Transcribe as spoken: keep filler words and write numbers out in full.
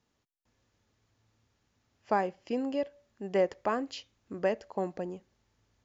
файв фингер дэд панч бэд компани